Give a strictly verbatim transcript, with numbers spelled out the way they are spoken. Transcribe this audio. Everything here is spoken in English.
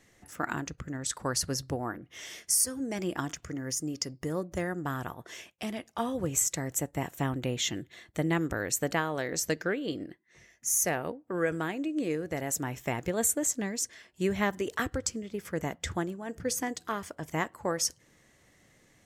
for Entrepreneurs course was born. So many entrepreneurs need to build their model, and it always starts at that foundation, the numbers, the dollars, the green. So, reminding you that as my fabulous listeners, you have the opportunity for that twenty-one percent off of that course